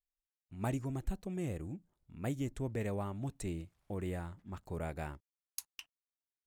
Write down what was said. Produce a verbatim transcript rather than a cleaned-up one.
Marigũ matatũ meru maigĩtwo mbere wa mũtĩ ũrĩa makũraga.